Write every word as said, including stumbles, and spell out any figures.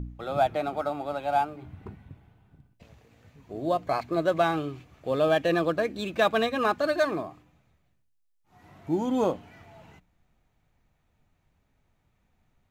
කොළ වැටෙනකොට මොකද කරන්නේ? ඌවා ප්‍රශ්නද බං? කොළ වැටෙනකොට කිරි කපන එක නතර කරනවා. ඌරුව